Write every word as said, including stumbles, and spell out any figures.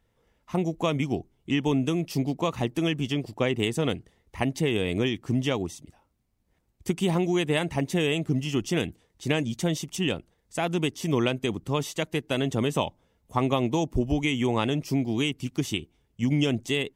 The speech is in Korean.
한국과 미국, 일본 등 중국과 갈등을 빚은 국가에 대해서는 단체 여행을 금지하고 있습니다. 특히 한국에 대한 단체 여행 금지 조치는 지난 이천십칠 년 사드 배치 논란 때부터 시작됐다는 점에서 관광도 보복에 이용하는 중국의 뒤끝이 육 년째